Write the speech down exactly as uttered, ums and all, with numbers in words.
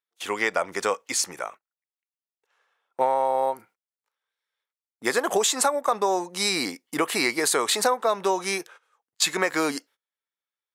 기록에 남겨져 있습니다. 어, 예전에 고 신상욱 감독이 이렇게 얘기했어요. 신상욱 감독이 지금의 그